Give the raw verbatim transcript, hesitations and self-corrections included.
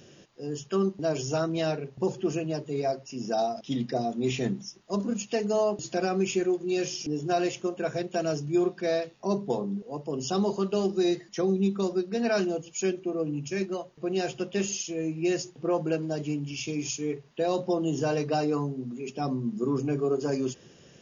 Stąd nasz zamiar powtórzenia tej akcji za kilka miesięcy. Oprócz tego staramy się również znaleźć kontrahenta na zbiórkę opon, opon samochodowych, ciągnikowych, generalnie od sprzętu rolniczego, ponieważ to też jest problem na dzień dzisiejszy. Te opony zalegają gdzieś tam w różnego rodzaju